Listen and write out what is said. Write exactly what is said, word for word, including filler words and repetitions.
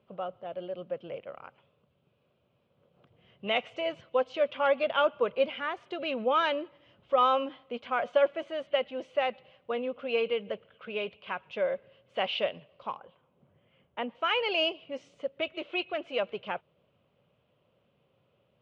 about that a little bit later on. Next is, what's your target output? It has to be one from the tar surfaces that you set when you created the create capture session call. And finally, you pick the frequency of the capture.